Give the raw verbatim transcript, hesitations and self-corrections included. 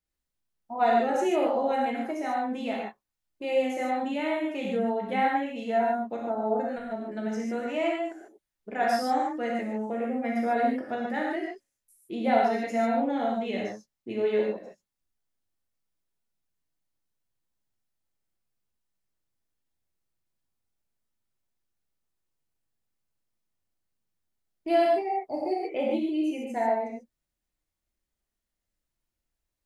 o algo así, o, o al menos que sea un día, que sea un día en que yo llame y diga, por favor, no, no me siento bien, razón, pues tengo cólicos menstruales incapacitantes, y ya, o sea, que sean uno o dos días, digo yo, pues. Sí, es que, es que es difícil, ¿sabes?